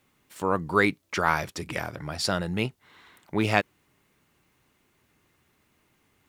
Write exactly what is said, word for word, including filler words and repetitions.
for a great drive together, my son and me. We had